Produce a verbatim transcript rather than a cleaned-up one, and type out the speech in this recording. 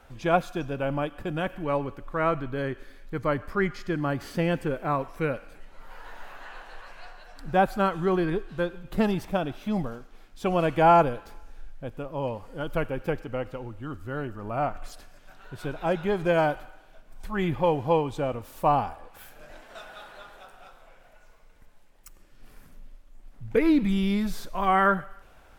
suggested that I might connect well with the crowd today if I preached in my Santa outfit. That's not really the, the, Kenny's kind of humor. So when I got it, I thought, oh, in fact, I texted back, oh, you're very relaxed. I said, I give that three ho-hos out of five. Babies are